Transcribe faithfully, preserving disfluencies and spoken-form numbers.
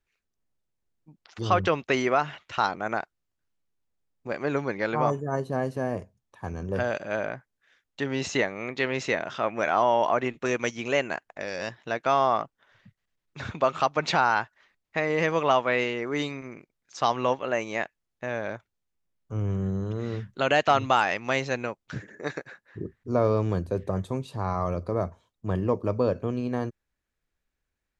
เข้าโจมตีปะฐานนั้นอะเหมือนไม่รู้เหมือนกันหรือใช่เปล่าใช่ใช่ใช่ฐานนั้นเลเออยเออจะมีเสียงจะมีเสียงเขาเหมือนเอาเอาดินปืนมายิงเล่นอ่ะเออแล้วก็บังคับบัญชาให้ให้พวกเราไปวิ่งซ้อมรบอะไรเงี้ยเอออืมเราได้ตอนบ่ายไม่สนุก เราเหมือนจะตอนช่วงเช้าแล้วก็แบบเหมือนหลบระเบิดนู่นนี่นั่น